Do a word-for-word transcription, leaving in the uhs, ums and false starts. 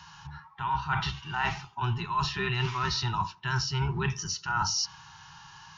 downhearted life on the Australian version of Dancing with the Stars.